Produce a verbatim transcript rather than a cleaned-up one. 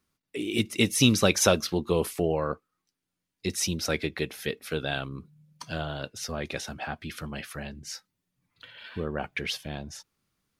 it it seems like Suggs will go for. It seems like a good fit for them. Uh, so I guess I'm happy for my friends who are Raptors fans.